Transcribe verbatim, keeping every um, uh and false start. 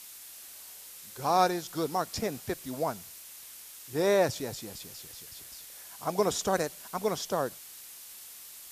God is good. Mark ten fifty-one. Yes, yes, yes, yes, yes, yes, yes. I'm going to start at, I'm going to start